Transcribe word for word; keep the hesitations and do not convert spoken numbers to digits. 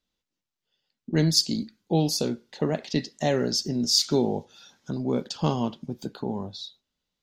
Rimsky also corrected errors in the score and worked hard with the chorus.